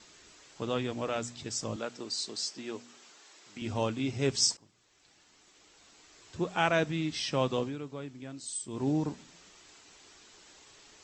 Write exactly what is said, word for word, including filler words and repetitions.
خدایا ما را از کسالت و سستی و بیحالی حفظ کن. تو عربی شادابی رو گاهی میگن سرور،